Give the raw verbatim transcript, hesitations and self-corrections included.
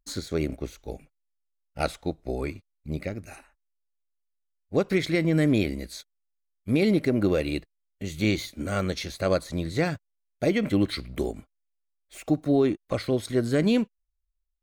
со своим куском, а скупой никогда. Вот пришли они на мельницу. Мельник им говорит: здесь на ночь оставаться нельзя, пойдемте лучше в дом. Скупой пошел вслед за ним,